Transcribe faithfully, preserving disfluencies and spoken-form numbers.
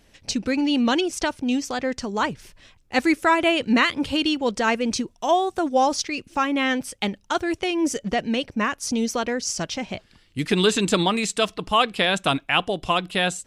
to bring the Money Stuff newsletter to life. Every Friday, Matt and Katie will dive into all the Wall Street finance and other things that make Matt's newsletter such a hit. You can listen to Money Stuff the podcast on Apple Podcasts,